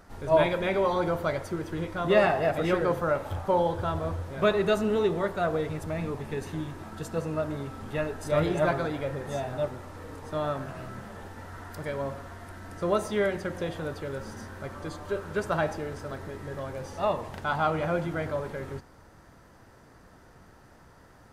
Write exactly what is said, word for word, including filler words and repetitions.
Does oh. Mango, Mango will only go for like a two or three hit combo? Yeah, yeah, for and sure. And you'll go for a full combo? Yeah. But it doesn't really work that way against Mango because he just doesn't let me get it started. Yeah, he's ever. not going to let you get hits. Yeah, yeah, never. So, um, okay, well, so what's your interpretation of the tier list? Like, just ju just the high tiers and like middle, I guess. Oh. Uh, how, how would you rank all the characters?